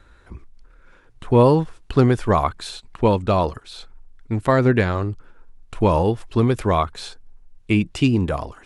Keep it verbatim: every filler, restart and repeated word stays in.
twelve Plymouth Rocks, twelve dollars. And farther down, twelve Plymouth Rocks, eighteen dollars.